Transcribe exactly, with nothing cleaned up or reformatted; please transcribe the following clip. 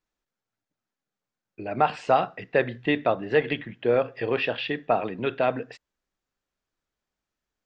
La Marsa est habitée par des agriculteurs et recherchée par les notables.